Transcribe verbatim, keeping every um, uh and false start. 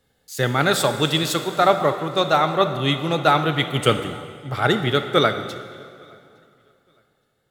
ସେମାନେ ସବୁ ଜିନିଷକୁ ତାର ପ୍ରକୃତ ଦାମର ଦୁଇ ଗୁଣ ଦାମରେ ବିକୁଚନ୍ତି। ଭାରି ବିରକ୍ତ ଲାଗୁଚି।